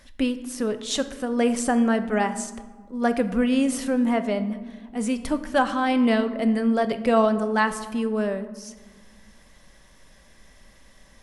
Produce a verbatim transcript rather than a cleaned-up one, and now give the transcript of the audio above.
beat so it shook the lace on my breast, like a breeze from heaven, as he took the high note and then let it go on the last few words.